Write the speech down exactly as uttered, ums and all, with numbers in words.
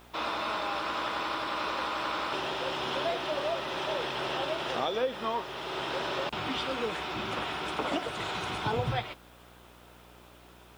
Hij leeft nog. Hij is nog. Hou op weg.